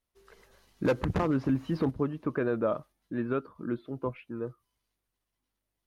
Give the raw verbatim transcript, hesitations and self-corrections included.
La plupart de celles-ci sont produites au Canada, les autres le sont en Chine.